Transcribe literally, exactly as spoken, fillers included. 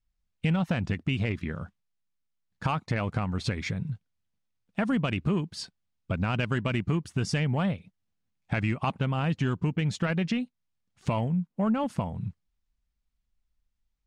Inauthentic behavior. Cocktail conversation. Everybody poops, but not everybody poops the same way. Have you optimized your pooping strategy? Phone or no phone?